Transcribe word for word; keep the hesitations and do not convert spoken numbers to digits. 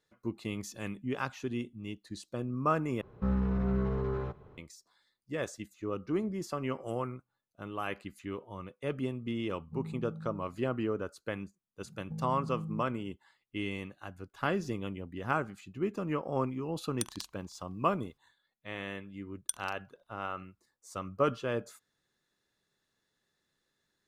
bookings, and you actually need to spend money. Yes, if you are doing this on your own, and like if you're on Airbnb or booking dot com or V R B O that spend that spend tons of money in advertising on your behalf, if you do it on your own, you also need to spend some money, and you would add um, some budget